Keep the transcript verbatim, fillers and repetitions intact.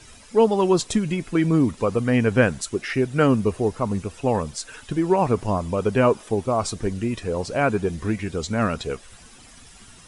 Romola was too deeply moved by the main events, which she had known before coming to Florence, to be wrought upon by the doubtful, gossiping details added in Brigida's narrative.